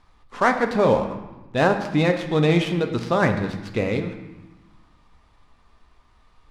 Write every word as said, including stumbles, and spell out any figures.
Krakatoa. That's the explanation that the scientists gave.